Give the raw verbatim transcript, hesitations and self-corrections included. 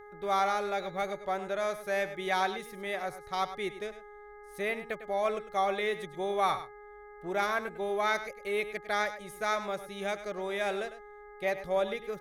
द्वारा लगभग पन्द्रह सए बियालिस में स्थापित सेंट पॉल कॉलेज गोवा, पुरान गोवाक एकटा ईसा मसीहक रोयल कैथोलिक